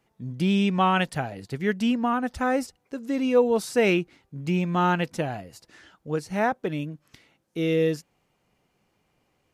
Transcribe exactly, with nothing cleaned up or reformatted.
demonetized. If you're demonetized, the video will say demonetized. What's happening is